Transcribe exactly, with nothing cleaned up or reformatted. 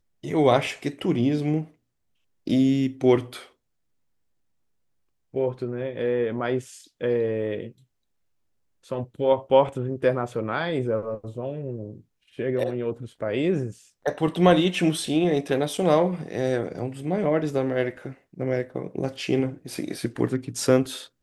Eu acho que turismo e Porto. Porto, né? É, mas é, são por- portos internacionais, elas vão, chegam em outros países. É Porto Marítimo, sim, é internacional. É, é um dos maiores da América, da América Latina, esse, esse porto aqui de Santos.